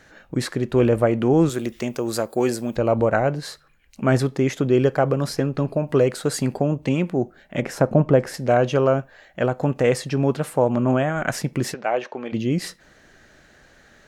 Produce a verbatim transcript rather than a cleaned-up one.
O escritor ele é vaidoso, ele tenta usar coisas muito elaboradas, mas o texto dele acaba não sendo tão complexo assim. Com o tempo, é que essa complexidade ela, ela acontece de uma outra forma. Não é a simplicidade, como ele diz,